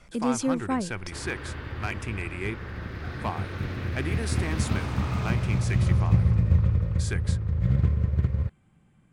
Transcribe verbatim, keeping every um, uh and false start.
five hundred seventy-six, nineteen eighty-eight. five. Adidas Stan Smith, nineteen sixty-five. six.